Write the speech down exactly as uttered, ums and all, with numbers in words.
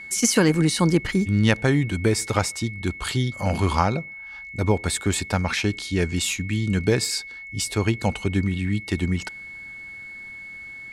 Si sur l'évolution des prix. Il n'y a pas eu de baisse drastique de prix en rural. D'abord parce que c'est un marché qui avait subi une baisse historique entre deux mille huit et deux mille treize.